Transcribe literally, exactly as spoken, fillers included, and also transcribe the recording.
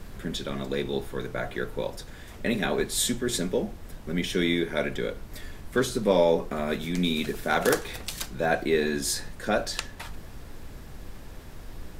printed on a label for the back of your quilt. Anyhow, it's super simple. Let me show you how to do it. First of all, uh, you need fabric that is cut